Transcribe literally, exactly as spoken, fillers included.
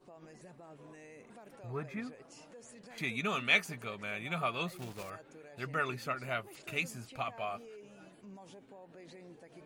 Would you? Shit, you know in Mexico, man, you know how those fools are. They're barely starting to have cases pop off.